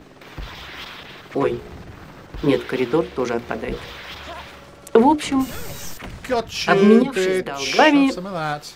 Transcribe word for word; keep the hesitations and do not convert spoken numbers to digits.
Ой. Нет, коридор тоже отпадает. В общем, обменявшись долгами,